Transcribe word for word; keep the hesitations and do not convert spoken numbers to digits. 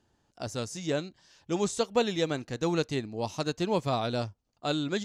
أساسيا لمستقبل اليمن كدولة موحدة وفاعلة. المجلس